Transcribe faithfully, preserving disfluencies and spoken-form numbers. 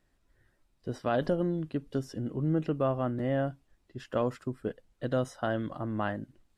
Des Weiteren gibt es in unmittelbarer Nähe die Staustufe Eddersheim am Main.